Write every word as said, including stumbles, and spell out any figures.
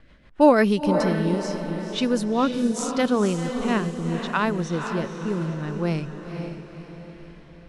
For, he continues, she was walking steadily in the path in which I was as yet feeling my way.